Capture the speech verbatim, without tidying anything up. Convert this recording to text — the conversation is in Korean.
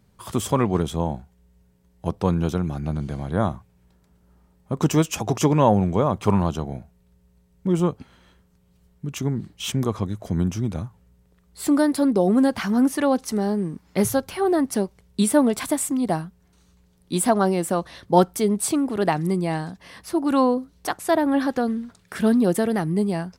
하도 손을 보내서 어떤 여자를 만났는데 말이야. 그쪽에서 적극적으로 나오는 거야. 결혼하자고. 그래서 뭐 지금 심각하게 고민 중이다. 순간 전 너무나 당황스러웠지만 애써 태어난 척 이성을 찾았습니다. 이 상황에서 멋진 친구로 남느냐, 속으로 짝사랑을 하던 그런 여자로 남느냐.